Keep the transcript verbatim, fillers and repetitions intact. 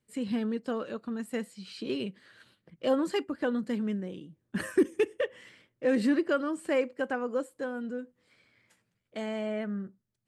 Esse Hamilton eu comecei a assistir, eu não sei porque eu não terminei. Eu juro que eu não sei, porque eu tava gostando. É,